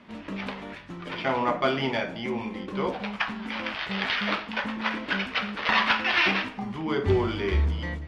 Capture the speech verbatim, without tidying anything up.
Facciamo una pallina di un dito, due bolle di